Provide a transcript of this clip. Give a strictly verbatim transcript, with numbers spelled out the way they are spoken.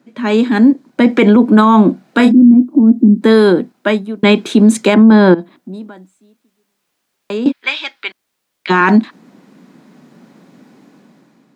ไทยหั้นไปเป็นลูกน้องไปอยู่ใน call center ไปอยู่ในทีม scammer มีบัญชีที่อยู่ในและเฮ็ดเป็นการ